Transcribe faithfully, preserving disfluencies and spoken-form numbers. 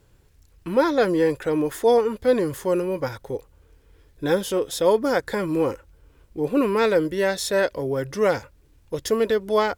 Malam yɛ nkramofo mpanimfo no mu baako. Nanso sɛ wo ba kan mu a, wohunu malam bi sɛ ɔwɔ aduru a otumi de boa